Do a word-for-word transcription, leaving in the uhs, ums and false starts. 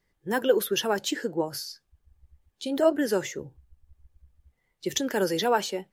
nagle usłyszała cichy głos. — Dzień dobry, Zosiu. Dziewczynka rozejrzała się